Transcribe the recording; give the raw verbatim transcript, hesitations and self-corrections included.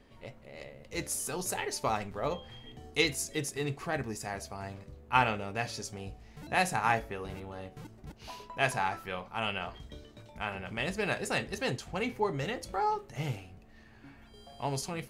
It's so satisfying, bro. It's it's incredibly satisfying. I don't know. That's just me. That's how I feel anyway. That's how I feel. I don't know. I don't know, man. It's been a, it's like it's been twenty-four minutes, bro. Dang. Almost twenty-four.